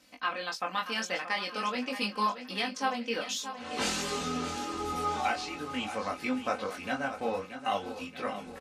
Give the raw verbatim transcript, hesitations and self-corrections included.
Abren las farmacias de la calle Toro veinticinco y Ancha veintidós. Ha sido una información patrocinada por Auditron.